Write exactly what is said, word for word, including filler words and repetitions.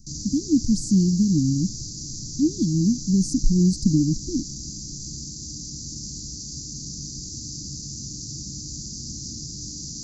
Then I perceived that I, I was supposed to be the thief.